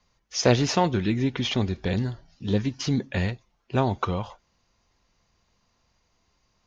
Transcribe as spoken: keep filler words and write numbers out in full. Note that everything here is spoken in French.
S'agissant de l'exécution des peines, la victime est, là encore